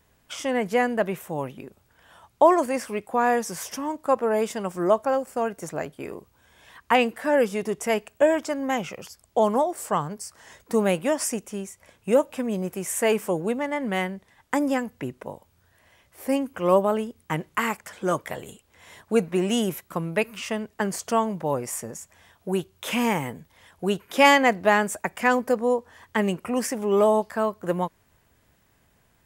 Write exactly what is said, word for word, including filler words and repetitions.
action agenda before you. All of this requires a strong cooperation of local authorities like you. I encourage you to take urgent measures on all fronts to make your cities, your communities safe for women and men and young people. Think globally and act locally. With belief, conviction, and strong voices, we can, we can advance accountable and inclusive local democracy.